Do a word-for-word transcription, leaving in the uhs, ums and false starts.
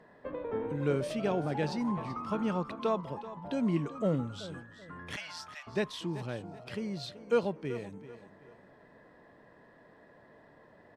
Le Figaro Magazine du premier octobre deux mille onze. Crise des dettes souveraines, crise européenne.